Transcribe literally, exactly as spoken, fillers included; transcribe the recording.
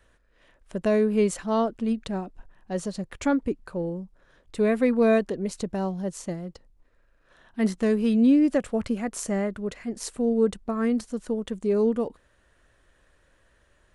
For though his heart leaped up, as at a trumpet call, to every word that Mister Bell had said, and though he knew that what he had said would henceforward bind the thought of the old